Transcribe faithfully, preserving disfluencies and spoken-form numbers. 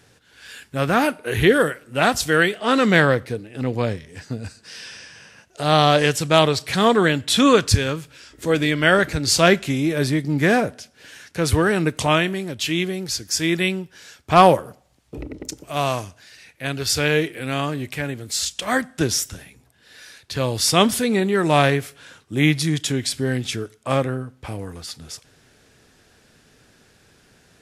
Now that here, that's very un-American in a way. uh, it's about as counterintuitive for the American psyche as you can get, because we're into climbing, achieving, succeeding, power. Uh, and to say, you know, you can't even start this thing till something in your life leads you to experience your utter powerlessness.